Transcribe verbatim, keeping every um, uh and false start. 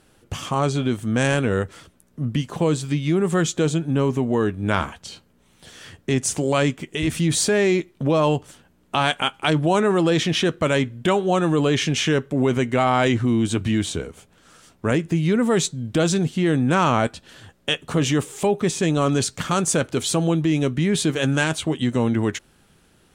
positive manner because the universe doesn't know the word not. It's like if you say, well, I, I, I want a relationship, but I don't want a relationship with a guy who's abusive, right? The universe doesn't hear not because you're focusing on this concept of someone being abusive, and that's what you're going to attract.